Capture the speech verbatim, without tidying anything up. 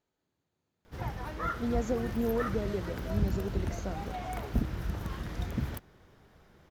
Меня зовут не Ольга Олеговна, меня зовут Александр.